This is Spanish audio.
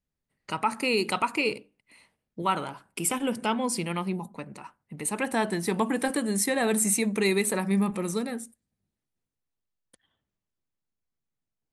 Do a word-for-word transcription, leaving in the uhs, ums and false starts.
Capaz que, capaz que, guarda, quizás lo estamos y no nos dimos cuenta. Empezá a prestar atención. ¿Vos prestaste atención a ver si siempre ves a las mismas personas?